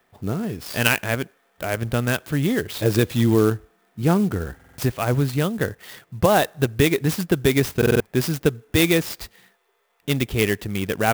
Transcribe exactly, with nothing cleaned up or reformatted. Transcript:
Nice. And I, I haven't I haven't done that for years. As if you were younger. As if I was younger. But the big this is the biggest the, this is the biggest indicator to me that rap